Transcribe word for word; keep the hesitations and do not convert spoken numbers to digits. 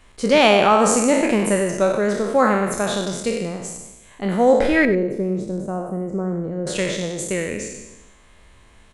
Today, all the significance of his book rose before him with special distinctness, and whole periods ranged themselves in his mind in illustration of his theories.